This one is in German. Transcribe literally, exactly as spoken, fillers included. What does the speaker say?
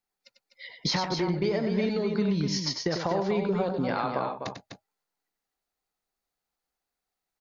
Ich habe den B M W nur geleast, der V W gehört mir aber.